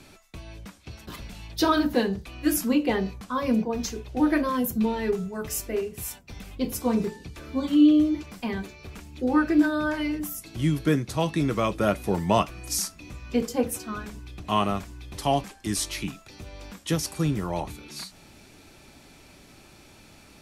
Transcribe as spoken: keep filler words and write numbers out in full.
Jonathan, this weekend I am going to organize my workspace. It's going to be clean and organized. You've been talking about that for months. It takes time. Anna, talk is cheap. Just clean your office.